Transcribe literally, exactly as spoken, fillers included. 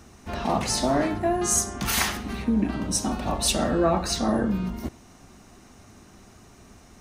Pop star, I guess? Who knows? Not pop star, rock star.